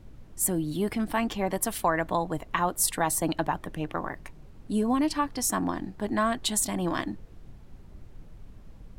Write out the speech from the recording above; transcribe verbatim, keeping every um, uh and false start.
so you can find care that's affordable without stressing about the paperwork. You want to talk to someone, but not just anyone.